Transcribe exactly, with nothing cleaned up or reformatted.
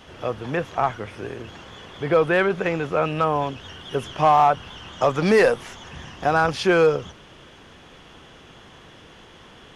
of the mythocracy, because everything that's unknown is part of the myth. And I'm sure